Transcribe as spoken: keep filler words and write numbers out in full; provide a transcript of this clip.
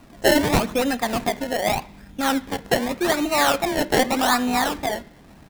ตื่นหลายเสียงเหมือนกันน้องแพทที่แบบนอนตื่นไม่เพียงพอก็จะตื่นประมาณนี้น้องแพท